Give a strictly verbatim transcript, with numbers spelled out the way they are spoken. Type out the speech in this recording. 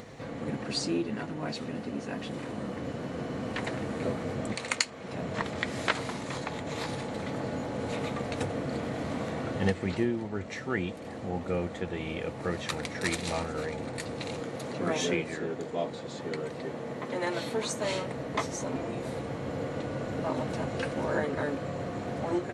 We're going to proceed, and otherwise we're going to do these actions. Go. Okay. And if we do retreat, we'll go to the approach and retreat monitoring right. procedure. The boxes here, right here. And then the first thing, this is something we've not looked at before, and our